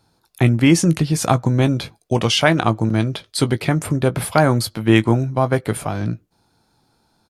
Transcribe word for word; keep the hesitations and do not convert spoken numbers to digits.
Ein wesentliches Argument oder Scheinargument zur Bekämpfung der Befreiungsbewegung war weggefallen.